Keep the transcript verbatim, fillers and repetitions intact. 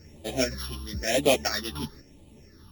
我向前面第一個大嘅鐵